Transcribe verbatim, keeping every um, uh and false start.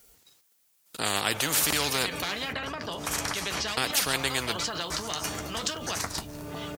Uh, I do feel that not trending in the